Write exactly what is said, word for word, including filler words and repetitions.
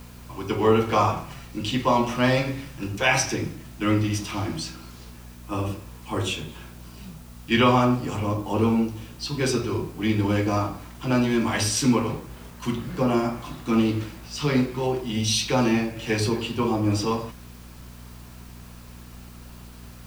with the Word of God and keep on praying and fasting during these times of hardship. 이러한 여러 어려움 속에서도 우리 교회가 하나님의 말씀으로 굳거나 굳건히 서 있고 이 시간에 계속 기도하면서